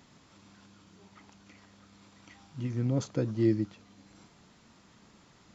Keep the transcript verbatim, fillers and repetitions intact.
девяносто девять